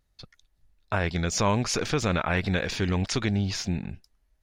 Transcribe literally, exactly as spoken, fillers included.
eigene Songs für seine eigene Erfüllung zu genießen.